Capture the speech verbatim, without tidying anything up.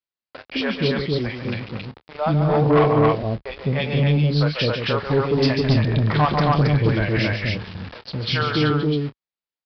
No problem in any such carefully intended contemplative action. Sure,